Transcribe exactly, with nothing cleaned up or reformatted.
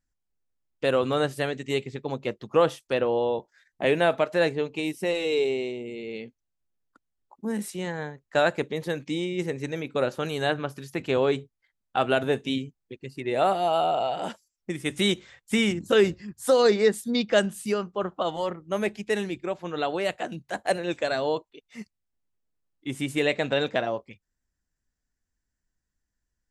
pero no necesariamente tiene que ser como que tu crush, pero hay una parte de la canción que dice, ¿cómo decía? Cada que pienso en ti se enciende mi corazón y nada es más triste que hoy hablar de ti. Me quedé así de, ah, y dice, sí, sí, soy, soy, es mi canción, por favor, no me quiten el micrófono, la voy a cantar en el karaoke. Y sí, sí, la he cantado en el karaoke.